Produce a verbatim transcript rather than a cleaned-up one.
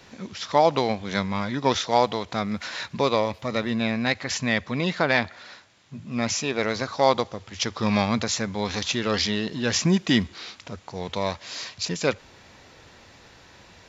vzhodu oziroma jugovzhodu, tam bodo padavine najkasneje ponehale, na severozahodu pa pričakujemo, da se bo začelo že jasniti, tako da sicer